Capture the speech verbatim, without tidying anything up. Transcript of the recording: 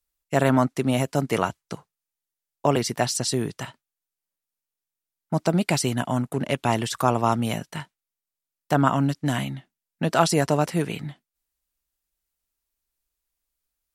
ja remonttimiehet on tilattu. Olisi tässä syytä. Mutta mikä siinä on, kun epäilys kalvaa mieltä? Tämä on nyt näin. Nyt asiat ovat hyvin.